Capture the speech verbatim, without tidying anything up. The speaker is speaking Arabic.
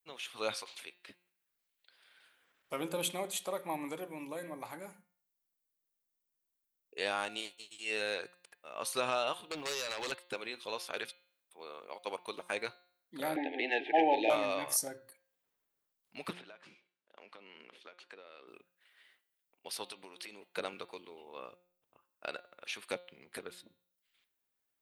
وشوف اللي هيحصل فيك. طب انت مش ناوي تشترك مع مدرب اونلاين ولا حاجة؟ يعني آه، اصل هاخد منه ايه؟ انا بقول لك التمرين خلاص عرفت ويعتبر كل حاجه. يعني فالتمرين هي الفكره تطور بقى من كلها. نفسك. ممكن في الاكل، يعني ممكن في الاكل كده، مصادر البروتين والكلام ده كله. آه، انا اشوف كابتن كده بس.